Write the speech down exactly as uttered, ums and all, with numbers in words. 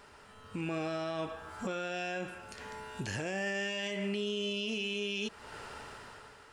मा प ध नी